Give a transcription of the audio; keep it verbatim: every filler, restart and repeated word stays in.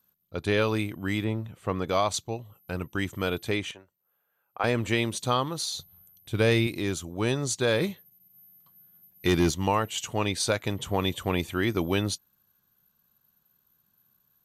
a daily reading from the Gospel, and a brief meditation. I am James Thomas. Today is Wednesday. It is March twenty-second, twenty twenty-three. The Wednesday